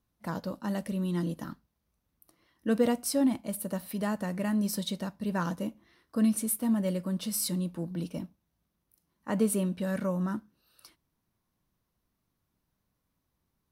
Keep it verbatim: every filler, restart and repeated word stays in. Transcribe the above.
alla criminalità. L'operazione è stata affidata a grandi società private con il sistema delle concessioni pubbliche. Ad esempio a Roma